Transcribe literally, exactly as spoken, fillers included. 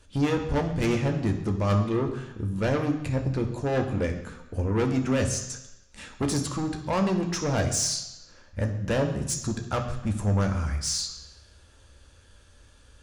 Here Pompey handed the bundle a very capital cork leg, already dressed, which it screwed on in a trice, and then it stood up before my eyes.